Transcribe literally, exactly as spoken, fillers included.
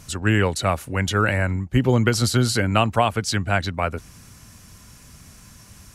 It's a real tough winter, and people and businesses and nonprofits impacted by the